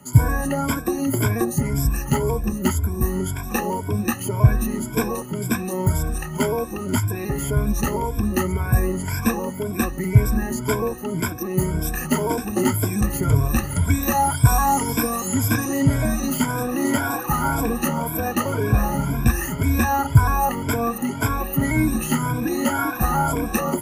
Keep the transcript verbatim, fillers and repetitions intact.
Stand out defenses, open the schools, open the churches, open the mosques, open the stations, open your minds, open your business, open your dreams, open your future. We are out of discrimination, we are out of Ebola, we are out of the affliction, we are out of